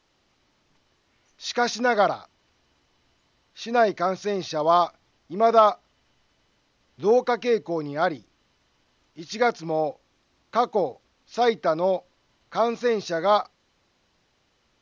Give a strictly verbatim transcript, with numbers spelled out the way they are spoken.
しかしながら、市内感染者はいまだ増加傾向にあり、いちがつも過去最多の感染者が